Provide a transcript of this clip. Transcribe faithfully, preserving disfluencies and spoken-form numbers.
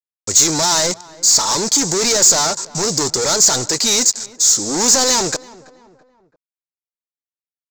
म्हजी माय सामकी बरी आसा म्हूण दोतोरान सांगतकीच सू जालें आमकां.